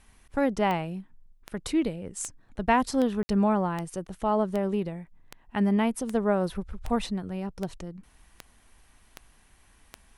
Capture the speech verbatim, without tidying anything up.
For a day, for two days, the bachelors were demoralized at the fall of their leader, and the Knights of the Rose were proportionately uplifted.